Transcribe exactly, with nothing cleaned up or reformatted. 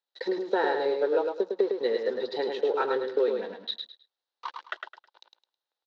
concern over loss of business and potential unemployment.